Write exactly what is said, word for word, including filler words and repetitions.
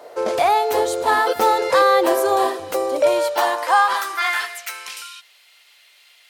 Englisch